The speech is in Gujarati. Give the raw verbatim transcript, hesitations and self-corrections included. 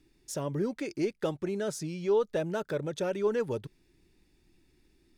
સાંભળ્યું કે એક કંપનીના સી.ઈ.ઓ. તેમના કર્મચારીઓને વધુ